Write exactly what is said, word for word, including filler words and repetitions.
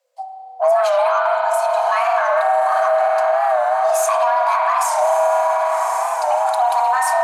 Mas eu acho melhor, porque você sempre vai lá no rápido e segue uma ideia parecida. Também curto muito animação.